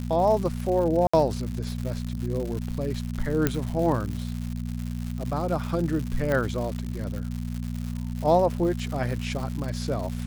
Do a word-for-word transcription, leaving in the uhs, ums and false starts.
all the four walls of this vestibule were placed pairs of horns, about a hundred pairs altogether, all of which I had shot myself,